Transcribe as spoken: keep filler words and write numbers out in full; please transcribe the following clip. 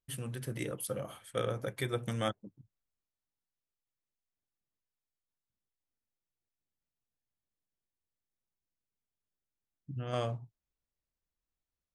مش مدتها دقيقة بصراحة، فأتأكد لك من المعلومة. اه.